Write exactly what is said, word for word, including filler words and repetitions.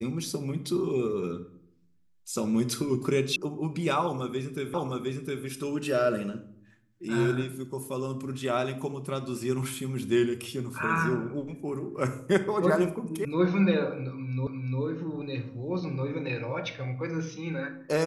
Tem umas que são muito, são muito criativas. O, o Bial, uma vez entrevistou, uma vez entrevistou o Woody Allen, né? E ele Ah, ficou falando pro Woody Allen como traduziram os filmes dele aqui no Brasil, ah, um por um. O Woody Allen noivo, ficou, o quê? noivo, ne- no- noivo nervoso, noiva neurótica, uma coisa assim, né?